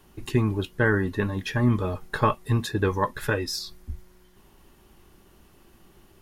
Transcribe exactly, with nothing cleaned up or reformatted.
The king was buried in a chamber cut into the rock face.